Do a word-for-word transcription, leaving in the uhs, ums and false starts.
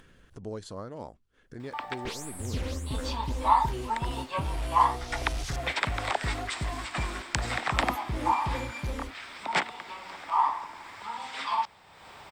The boy saw it all, and yet they were only doing it.